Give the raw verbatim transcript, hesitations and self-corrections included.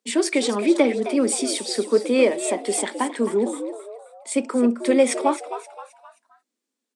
Une chose que j'ai envie d'ajouter aussi sur ce côté, heu, ça te sert pas toujours, c'est qu'on te laisse croire